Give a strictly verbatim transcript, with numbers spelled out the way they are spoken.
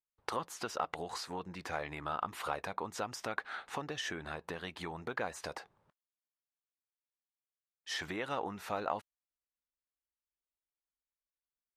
Trotz des Abbruchs wurden die Teilnehmer am Freitag und Samstag von der Schönheit der Region begeistert. Schwerer Unfall auf